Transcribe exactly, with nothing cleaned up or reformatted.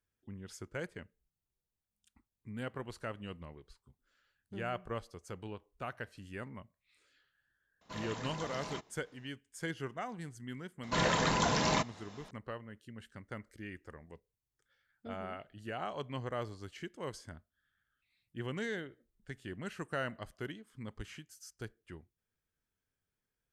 університеті не пропускав ні одного випуску. Mm-hmm. Я просто, це було так офігенно. І одного разу, це, від, цей журнал, він змінив мене, зробив, напевно, якимось контент-крієйтором. От. Mm-hmm. А, я одного разу зачитувався, і вони такі, ми шукаємо авторів, напишіть статтю.